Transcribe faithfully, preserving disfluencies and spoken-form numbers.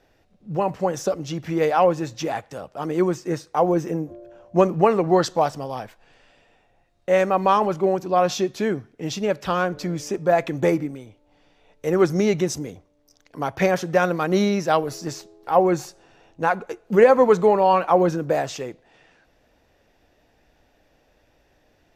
one point something G P A. I was just jacked up. I mean, it was, it's, I was in one, one of the worst spots in my life. And my mom was going through a lot of shit too. And she didn't have time to sit back and baby me. And it was me against me. My pants were down to my knees. I was just, I was not, whatever was going on, I was in a bad shape.